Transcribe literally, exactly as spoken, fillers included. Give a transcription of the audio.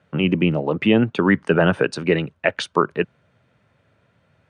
don't need to be an Olympian to reap the benefits of getting expert at